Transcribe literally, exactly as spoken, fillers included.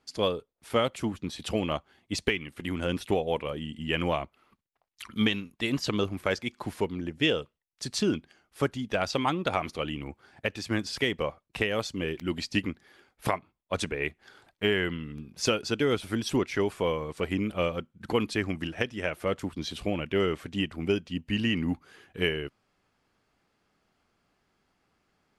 strøget fyrre tusind citroner i Spanien, fordi hun havde en stor ordre i, i januar. Men det endte så med, at hun faktisk ikke kunne få dem leveret til tiden, fordi der er så mange, der hamstrer lige nu, at det simpelthen skaber kaos med logistikken frem og tilbage. Øhm, så, så det var jo selvfølgelig et surt show for, for hende, og, og grunden til, at hun ville have de her fyrre tusind citroner, det var jo fordi, at hun ved, at de er billige nu. Øh,